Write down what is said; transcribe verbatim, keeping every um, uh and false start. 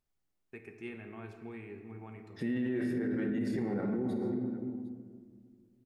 de que tiene, ¿no? Es muy, es muy bonito. Sí, es, es bellísimo la música.